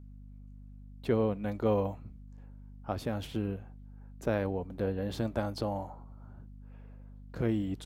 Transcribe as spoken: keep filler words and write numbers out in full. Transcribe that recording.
就能够好像是在我们的人生当中可以